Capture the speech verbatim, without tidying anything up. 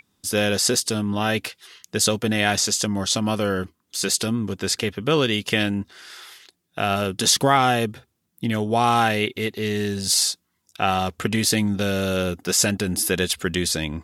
that a system like this OpenAI system or some other system with this capability can uh, describe, you know, why it is uh, producing the the sentence that it's producing.